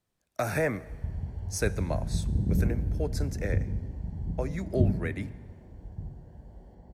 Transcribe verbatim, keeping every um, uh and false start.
"Ahem," said the mouse with an important air. "Are you all ready?"